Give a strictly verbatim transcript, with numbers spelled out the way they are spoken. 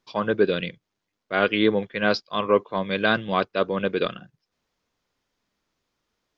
خانه بدانیم. بقیه ممکن است آن را کاملا مؤدبانه بدانند.